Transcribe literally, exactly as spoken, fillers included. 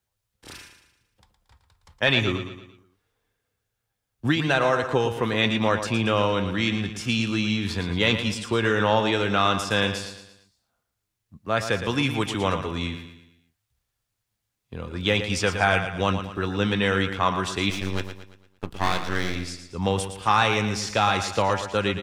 Anywho, reading that article from Andy Martino and reading the tea leaves and Yankees Twitter and all the other nonsense, like I said, believe what you want to believe. You know, the Yankees have had one preliminary conversation with the Padres, the most pie-in-the-sky, star-studded